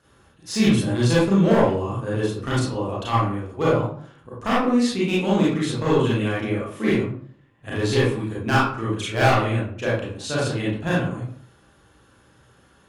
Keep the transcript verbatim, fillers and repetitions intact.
It seems then as if the moral law, that is, the principle of autonomy of the will, were properly speaking only presupposed in the idea of freedom, and as if we could not prove its reality and objective necessity independently.